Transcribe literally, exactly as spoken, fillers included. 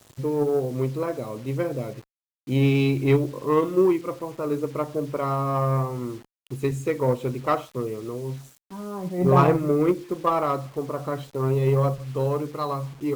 muito, muito legal, de verdade. E eu amo ir para Fortaleza para comprar, não sei se você gosta de castanha, não, ah, lá é muito barato comprar castanha e eu adoro ir para lá. E